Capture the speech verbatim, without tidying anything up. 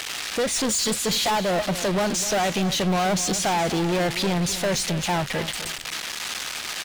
This was just a shadow of the once thriving Chamorro society Europeans first encountered.